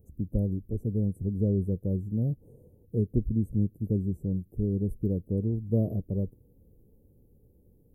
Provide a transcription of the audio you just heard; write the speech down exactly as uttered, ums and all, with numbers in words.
szpitali posiadających oddziały zakaźne. Kupiliśmy kilkadziesiąt respiratorów, dwa aparaty